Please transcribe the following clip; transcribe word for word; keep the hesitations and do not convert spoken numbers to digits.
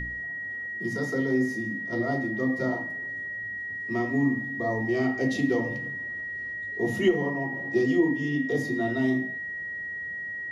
His Excellency Alhaji Doctor Mahmoud Bawumia Echidom. Ofri hono ya yubi esinanai